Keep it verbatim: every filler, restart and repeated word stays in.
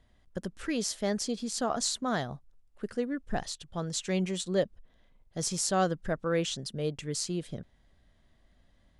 but the priest fancied he saw a smile quickly repressed upon the stranger's lip as he saw the preparations made to receive him.